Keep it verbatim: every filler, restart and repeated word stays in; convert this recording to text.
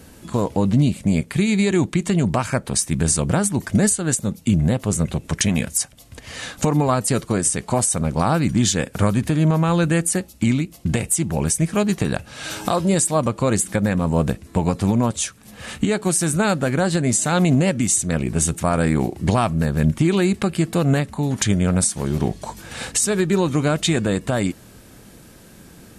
ko od njih nije kriv jer je u pitanju bahatost i bezobrazluk nesavesnog i nepoznatog počinioca. Formulacija od koje se kosa na glavi diže roditeljima male dece ili deci bolesnih roditelja, a od nje slaba korist kad nema vode, pogotovo noću. Iako se zna da građani sami ne bi smeli da zatvaraju glavne ventile, ipak je to neko učinio na svoju ruku. Sve bi bilo drugačije da je taj